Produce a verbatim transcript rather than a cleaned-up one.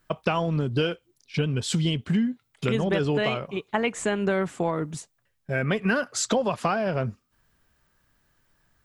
Uptown de, je ne me souviens plus, le Chris nom Bertin des auteurs. Et Alexander Forbes. Euh, maintenant, ce qu'on va faire,